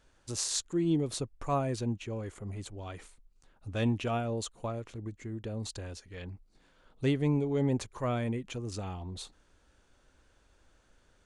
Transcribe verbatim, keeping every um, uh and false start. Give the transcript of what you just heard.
A scream of surprise and joy from his wife, and then Giles quietly withdrew downstairs again, leaving the women to cry in each other's arms.